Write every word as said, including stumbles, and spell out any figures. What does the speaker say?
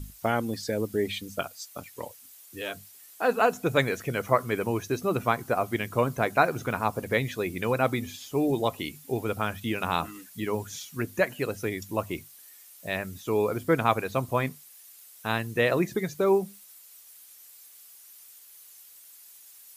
family celebrations, that's that's rotten. Yeah. That's the thing that's kind of hurt me the most. It's not the fact that I've been in contact. That was going to happen eventually, you know, and I've been so lucky over the past year and a half, mm. you know, ridiculously lucky. Um, so it was bound to happen at some point. And uh, at least we can still